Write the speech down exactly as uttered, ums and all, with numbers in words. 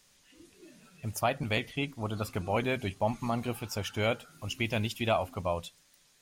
Im Zweiten Weltkrieg wurde das Gebäude durch Bombenangriffe zerstört und später nicht wieder aufgebaut.